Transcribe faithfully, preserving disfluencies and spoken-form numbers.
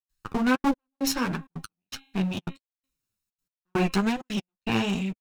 una sana. Ahorita me imagino que